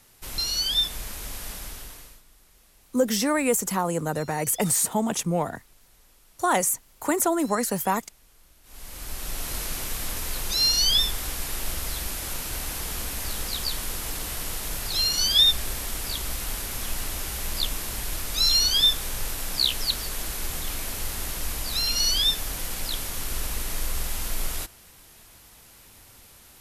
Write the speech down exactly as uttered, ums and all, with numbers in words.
Luxurious Italian leather bags, and so much more. Plus, Quince only works with fact.